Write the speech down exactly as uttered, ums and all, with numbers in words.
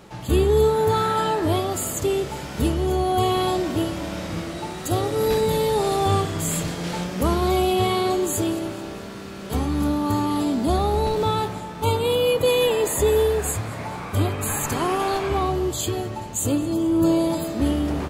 Sing with me.